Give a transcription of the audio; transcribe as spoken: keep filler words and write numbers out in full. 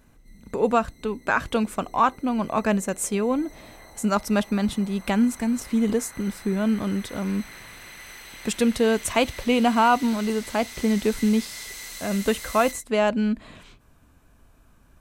Beobachtung, Beachtung von Ordnung und Organisation. Das sind auch zum Beispiel Menschen, die ganz, ganz viele Listen führen und ähm, bestimmte Zeitpläne haben und diese Zeitpläne dürfen nicht ähm, durchkreuzt werden.